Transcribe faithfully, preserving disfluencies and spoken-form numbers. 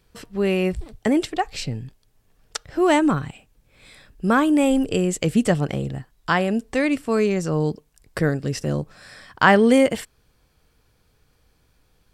with an introduction. Who am I? My name is Evita van Eelen. I am thirty-four years old, currently still. I live